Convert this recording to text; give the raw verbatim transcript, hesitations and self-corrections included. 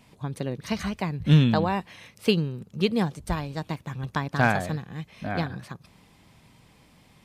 ความเจริญคล้ายๆกันแต่ว่าสิ่งยึดเหนี่ยวจิตใจจะแตกต่างกันไปตามศาสนาอย่าง